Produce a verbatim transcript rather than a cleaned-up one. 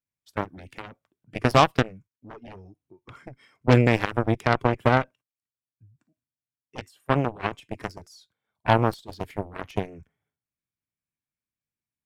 start recap, because often what you when they have a recap like that, it's fun to watch because it's almost as if you're watching